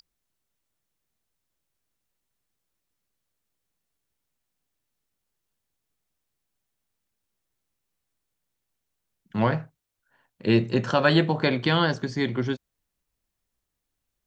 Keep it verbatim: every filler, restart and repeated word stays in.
Ouais. Et, et travailler pour quelqu'un, est-ce que c'est quelque chose...